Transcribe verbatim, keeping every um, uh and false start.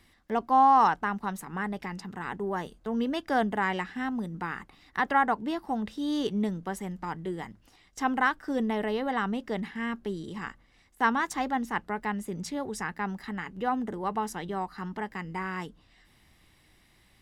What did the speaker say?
แล้วก็ตามความสามารถในการชำระด้วยตรงนี้ไม่เกินรายละ ห้าหมื่น บาทอัตราดอกเบี้ยคงที่ หนึ่งเปอร์เซ็นต์ ต่อเดือนชำระคืนในระยะเวลาไม่เกินห้าปีค่ะสามารถใช้บรรษัทประกันสินเชื่ออุตสาหกรรมขนาดย่อมหรือว่าบสย.ค้ำประกันได้